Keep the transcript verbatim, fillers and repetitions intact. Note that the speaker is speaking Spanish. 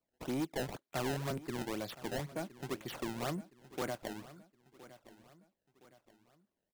Quiita había mantenido la esperanza de que Suleimán fuera califa.